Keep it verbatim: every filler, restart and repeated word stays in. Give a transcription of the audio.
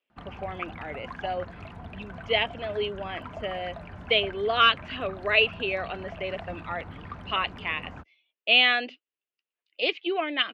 performing artist. So you definitely want to stay locked right here on the State of Femme Art podcast. And if you are not